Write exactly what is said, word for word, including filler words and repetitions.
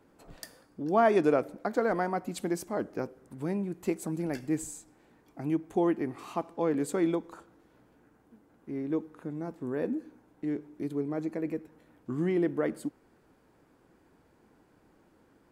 Why you do that? Actually, my mom teach me this part, that when you take something like this and you pour it in hot oil, you saw it look, it look not red, you, it will magically get really bright soup.